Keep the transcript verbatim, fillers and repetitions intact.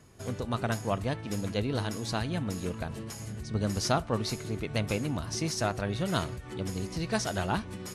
Untuk makanan keluarga kini menjadi lahan usaha yang menggiurkan. Sebagian besar produksi keripik tempe ini masih secara tradisional. Yang menjadi ciri khas adalah